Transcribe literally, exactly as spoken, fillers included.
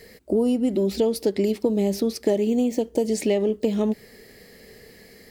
کوئی بھی دوسرا اس تکلیف کو محسوس کر ہی نہیں سکتا جس لیول پہ ہم